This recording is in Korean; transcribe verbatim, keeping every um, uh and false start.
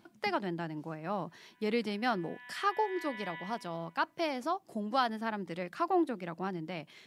확대가 된다는 거예요. 예를 들면 뭐 카공족이라고 하죠. 카페에서 공부하는 사람들을 카공족이라고 하는데